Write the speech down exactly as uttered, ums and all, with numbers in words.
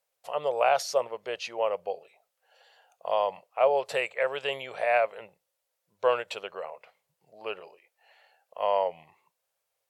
I'm the last son of a bitch you want to bully. Um, I will take everything you have and burn it to the ground, literally. Um,